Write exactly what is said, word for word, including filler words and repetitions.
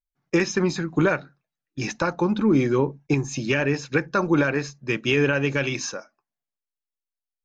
Es semicircular y está construido en sillares rectangulares de piedra de caliza.